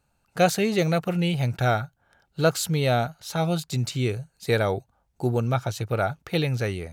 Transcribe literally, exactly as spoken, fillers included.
गासै जेंनाफोरनि हेंथा, लक्ष्मीया साहस दिन्थियो जेराव गुबुन माखासेफोरा फेलें जायो।